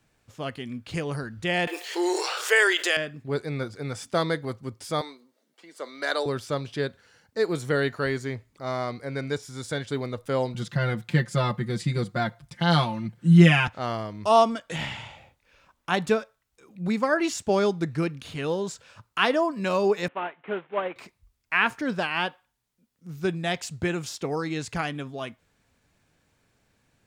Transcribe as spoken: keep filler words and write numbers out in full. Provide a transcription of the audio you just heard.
fucking kill her dead. Ooh, very dead. With in the in the stomach with, with some piece of metal or some shit. It was very crazy. Um, and then this is essentially when the film just kind of kicks off because he goes back to town. Yeah. Um, um I don't we've already spoiled the good kills. I don't know if I cuz like after that the next bit of story is kind of like